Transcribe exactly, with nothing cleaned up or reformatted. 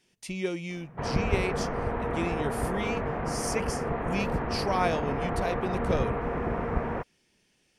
T O U G H, and getting your free six-week trial when you type in the code.